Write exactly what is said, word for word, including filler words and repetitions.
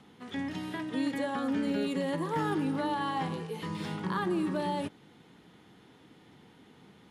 We don't need it anyway, anyway.